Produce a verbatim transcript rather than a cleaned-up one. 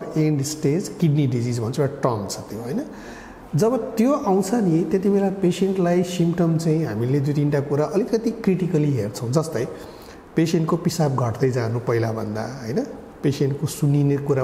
End stage kidney disease भन्छ एउटा term छ त्यो हैन। जब त्यो आउँछ नि त्यति बेला पेशेन्टलाई सिम्पटम चाहिँ हामीले दुई तीनटा कुरा अलिकति क्रिटिकली हेर्छौं। जस्तै पेशेन्टको पिसाब घट्दै जानु पहिला भन्दा हैन, पेशेन्टको सुनिने कुरा